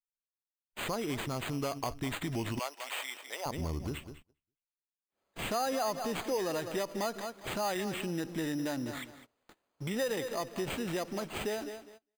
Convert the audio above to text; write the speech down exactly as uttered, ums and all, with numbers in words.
Say esnasında abdesti bozulan kişi ne yapmalıdır? Sayı abdestli olarak yapmak sayın sünnetlerindendir. Bilerek abdestsiz yapmak ise